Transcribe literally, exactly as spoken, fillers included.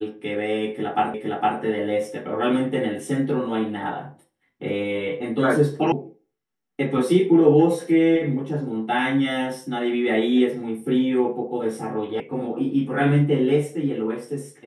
que ve que la parte, que la parte del este, pero realmente en el centro no hay nada. Eh, entonces, puro, eh, pues sí, puro bosque, muchas montañas, nadie vive ahí, es muy frío, poco desarrollado, como, y, y realmente el este y el oeste es,